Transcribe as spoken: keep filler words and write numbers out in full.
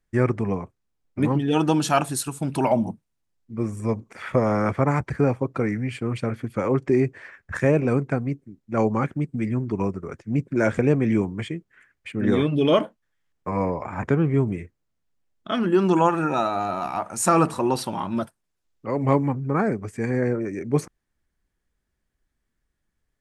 مليار دولار. مية تمام. مليار ده مش عارف يصرفهم طول عمره. بالظبط. ف... فانا قعدت كده افكر يمين شمال مش عارف ايه، فقلت ايه، تخيل لو انت مية، لو معاك مية مليون دولار دلوقتي، مية، لا خليها مليون ماشي، مش مليار. مليون دولار. اه هتعمل بيهم ايه؟ اه مليون دولار آه، سهل تخلصهم عامة. اه ما ما- ما انا عارف، بس يعني بص،